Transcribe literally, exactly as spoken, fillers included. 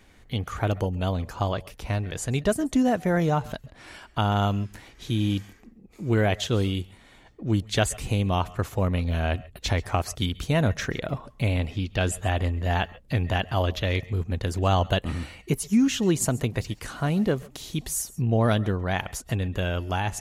incredible melancholic canvas, and he doesn't do that very often. Um, he, we're actually, we just came off performing a Tchaikovsky piano trio, and he does that in that in that elegiac movement as well. But mm-hmm. it's usually something that he kind of keeps more under wraps. And in the last